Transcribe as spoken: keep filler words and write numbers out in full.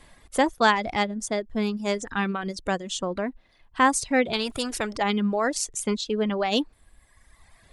"Seth, lad," Adam said, putting his arm on his brother's shoulder, "hast heard anything from Dinah Morse since she went away?"